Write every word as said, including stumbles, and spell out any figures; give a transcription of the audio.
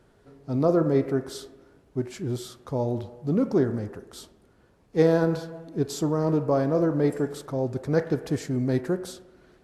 another matrix which is called the nuclear matrix. And it's surrounded by another matrix called the connective tissue matrix.